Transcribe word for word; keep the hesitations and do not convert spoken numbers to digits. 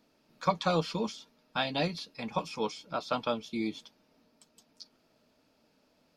Cocktail sauce, mayonnaise, and hot sauce are sometimes used.